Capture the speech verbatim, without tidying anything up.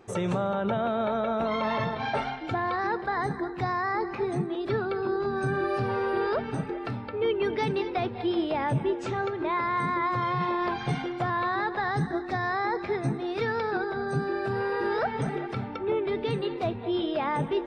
सिमाना बाबाku काखमिरू नुनुगन तकिया बिछौना बाबाku काखमिरू नुनुगन तकिया